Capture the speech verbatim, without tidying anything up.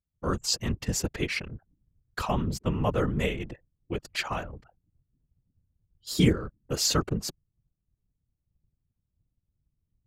Earth's anticipation, comes the mother maid with child. Here the serpent's